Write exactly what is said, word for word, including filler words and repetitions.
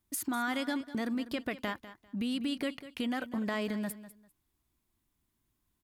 സ്മാരകം നിർമ്മിക്കപ്പെട്ട ബീബീഗഡ് കിണർ ഉണ്ടായിരുന്ന